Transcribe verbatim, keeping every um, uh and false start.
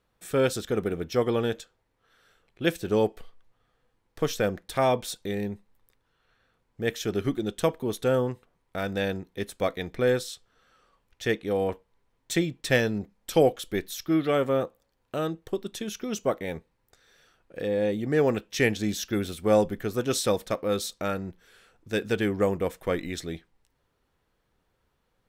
First, it's got a bit of a juggle on it. Lift it up, push them tabs in, make sure the hook in the top goes down, and then it's back in place. Take your T ten Torx bit screwdriver and put the two screws back in. Uh, you may want to change these screws as well because they're just self-tappers and they, they do round off quite easily.